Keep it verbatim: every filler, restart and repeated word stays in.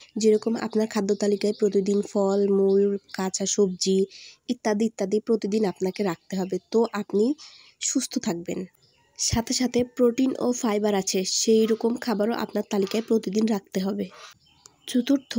যেরকম আপনার খাদ্য তালিকায় প্রতিদিন ফল মূল কাঁচা সবজি ইত্যাদি ইত্যাদি প্রতিদিন আপনাকে রাখতে হবে, তো আপনি সুস্থ থাকবেন। সাথে সাথে প্রোটিন ও ফাইবার আছে সেই রকম খাবারও আপনার তালিকায় প্রতিদিন রাখতে হবে। চতুর্থ,